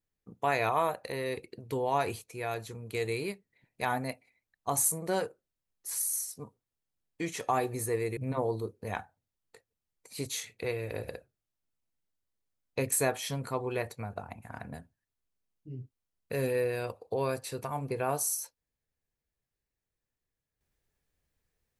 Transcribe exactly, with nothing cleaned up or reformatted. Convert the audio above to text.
Bayağı e, doğa ihtiyacım gereği. Yani aslında üç ay vize veriyor. Ne oldu? Yani hiç e, exception kabul etmeden yani. Hı. E, o açıdan biraz